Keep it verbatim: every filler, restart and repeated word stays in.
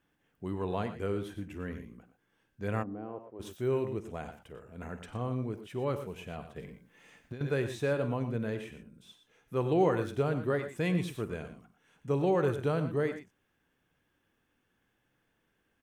We were like those who dream. Then our mouth was filled with laughter, and our tongue with joyful shouting. Then they said among the nations, the Lord has done great things for them. The Lord has done great